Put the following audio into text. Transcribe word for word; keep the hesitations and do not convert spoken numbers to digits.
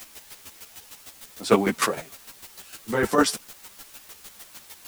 And so we pray. The very first